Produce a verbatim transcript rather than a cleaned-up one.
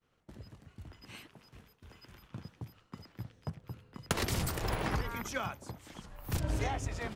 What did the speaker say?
Taking shots. Gas is in.